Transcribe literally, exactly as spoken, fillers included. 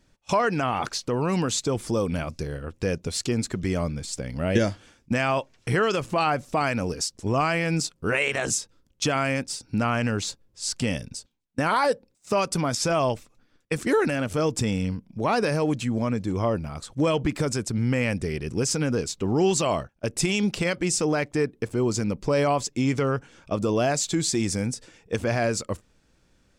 Hard Knocks, the rumor's still floating out there that the Skins could be on this thing, right? Yeah. Now, here are the five finalists. Lions, Raiders, Giants, Niners, Skins. Now, I thought to myself, if you're an N F L team, why the hell would you want to do Hard Knocks? Well, because it's mandated. Listen to this. The rules are a team can't be selected if it was in the playoffs either of the last two seasons, if it has a